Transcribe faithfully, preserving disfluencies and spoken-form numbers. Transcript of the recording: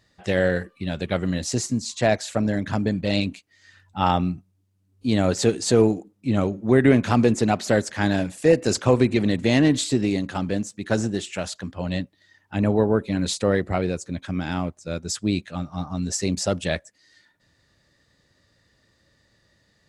their, you know, the government assistance checks from their incumbent bank. Um, you know, so, so, you know, where do incumbents and upstarts kind of fit? Does COVID give an advantage to the incumbents because of this trust component? I know we're working on a story probably that's going to come out uh, this week on, on, on the same subject.